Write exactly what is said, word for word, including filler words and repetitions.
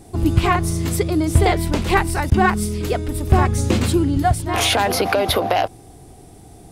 Be cats sitting in steps with cat-sized bats. Yep, it's a fact. Truly lost now. Trying to go to a better